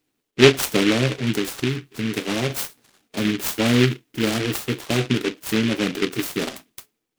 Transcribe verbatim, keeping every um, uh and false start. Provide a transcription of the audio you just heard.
Letzterer unterschrieb in Graz einen Zwei-Jahres-Vertrag mit Option auf ein drittes Jahr.